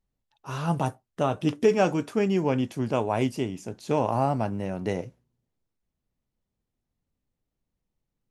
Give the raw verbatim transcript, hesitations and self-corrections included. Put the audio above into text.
아, 맞다. 빅뱅하고 이십일이 둘 다 와이지에 있었죠? 아, 맞네요. 네.